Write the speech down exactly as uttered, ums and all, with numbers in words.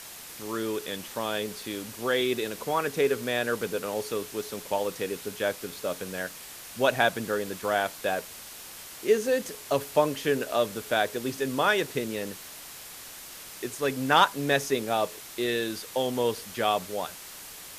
through and trying to grade in a quantitative manner, but then also with some qualitative, subjective stuff in there, what happened during the draft that isn't a function of the fact, at least in my opinion, it's like not messing up is almost job one.